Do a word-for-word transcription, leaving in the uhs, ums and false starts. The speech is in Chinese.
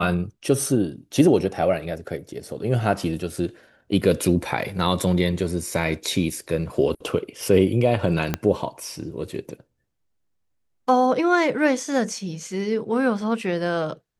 嗯，就是其实我觉得台湾人应该是可以接受的，因为它其实就是一个猪排，然后中间就是塞 cheese 跟火腿，所以应该很难不好吃，我觉得。哦，因为瑞士的起司，我有时候觉得